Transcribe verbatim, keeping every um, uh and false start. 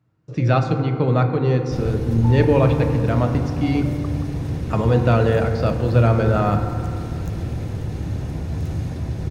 Z tých zásobníkov nakoniec nebol až taký dramatický a momentálne, ak sa pozeráme na